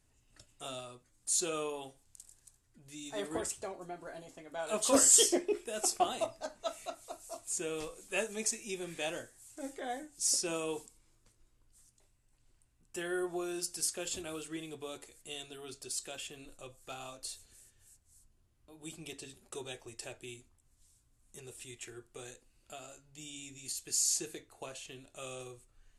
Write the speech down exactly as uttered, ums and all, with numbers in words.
Uh, so the, the I of ori- course don't remember anything about it. Of course, that's fine. So that makes it even better. Okay. So there was discussion. I was reading a book, and there was discussion about. We can get to Göbekli Tepe in the future, but uh, the the specific question of